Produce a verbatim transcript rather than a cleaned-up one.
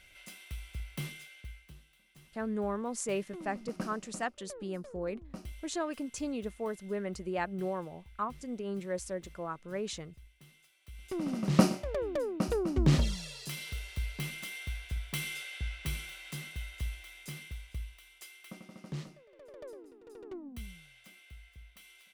Can normal, safe, effective contraceptives be employed, or shall we continue to force women to the abnormal, often dangerous surgical operation?